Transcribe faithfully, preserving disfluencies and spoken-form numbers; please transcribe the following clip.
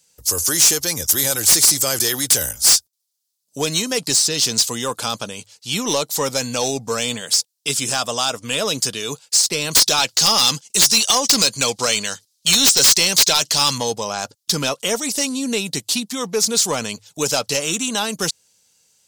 for free shipping and three hundred sixty-five day returns. When you make decisions for your company, you look for the no-brainers. If you have a lot of mailing to do, Stamps dot com is the ultimate no-brainer. Use the Stamps dot com mobile app to mail everything you need to keep your business running with up to eighty-nine percent